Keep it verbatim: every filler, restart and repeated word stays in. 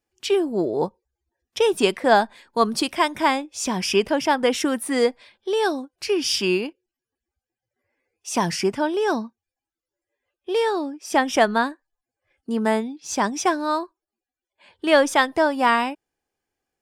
至五。这节课我们去看看小石头上的数字六至十。小石头六，六像什么？你们想想哦。六像豆芽儿，